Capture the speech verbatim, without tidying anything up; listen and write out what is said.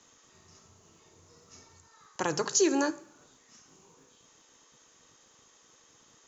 продуктивно